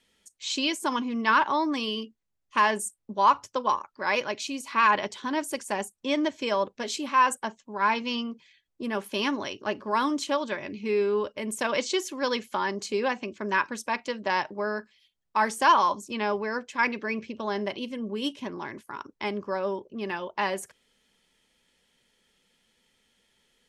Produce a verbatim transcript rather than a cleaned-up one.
she is someone who not only has walked the walk, right? Like she's had a ton of success in the field, but she has a thriving, you know, family, like grown children who, and so it's just really fun too. I think from that perspective that we're ourselves, you know, we're trying to bring people in that even we can learn from and grow, you know, as